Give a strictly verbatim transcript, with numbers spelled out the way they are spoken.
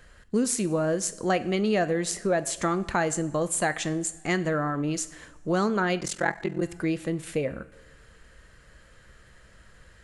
Lucy was, like many others who had strong ties in both sections and their armies, well nigh distracted with grief and fear.